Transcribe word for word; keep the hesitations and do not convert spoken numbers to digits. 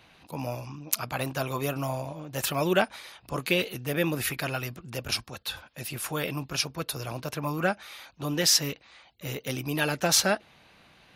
como aparenta el Gobierno de Extremadura, porque debe modificar la ley de presupuestos. Es decir, fue en un presupuesto de la Junta de Extremadura donde se eh, elimina la tasa.